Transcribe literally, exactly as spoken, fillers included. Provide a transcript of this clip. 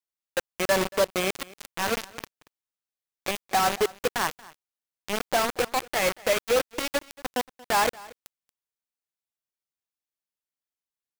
Então, o que acontece? Aí eu tive a oportunidade